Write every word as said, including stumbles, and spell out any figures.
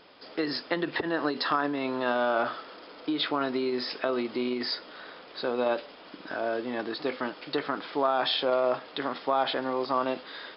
is independently timing uh, each one of these L E Ds so that uh, you know there's different different flash uh, different flash intervals on it.